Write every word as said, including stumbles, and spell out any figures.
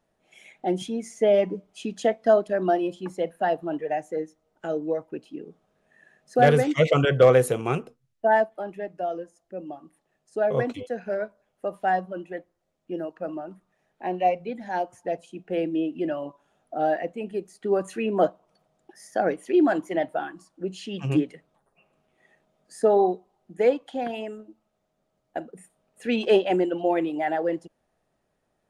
And she said, she checked out her money and she said five hundred. I says, I'll work with you. So that I is five hundred dollars a month? five hundred dollars per month. So I okay. rented to her for five hundred, you know, per month. And I did ask that she pay me, you know, uh, I think it's two or three months, sorry, three months in advance, which she mm-hmm. did. So they came at three A M in the morning and I went to